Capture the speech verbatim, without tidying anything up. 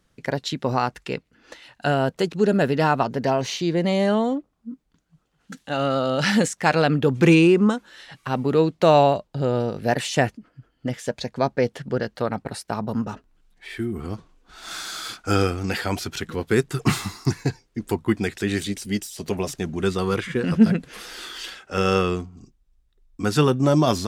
kratší pohádky. Teď budeme vydávat další vinyl s Karlem Dobrým a budou to verše. Nech se překvapit, bude to naprostá bomba. Šuha. Nechám se překvapit, pokud nechceš říct víc, co to vlastně bude za verše a tak. Mezi lednem a